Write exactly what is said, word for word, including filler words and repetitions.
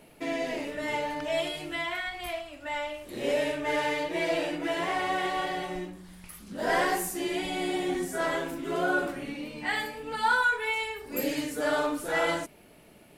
Amen, amen, amen, amen, amen. Blessings and glory, and glory, wisdom and